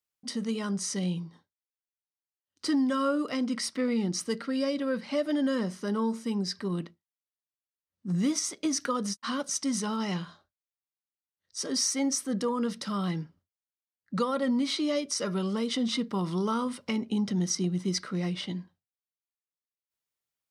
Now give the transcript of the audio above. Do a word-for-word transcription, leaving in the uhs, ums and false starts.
to the unseen, to know and experience the Creator of heaven and earth and all things good. This is God's heart's desire. So since the dawn of time, God initiates a relationship of love and intimacy with His creation.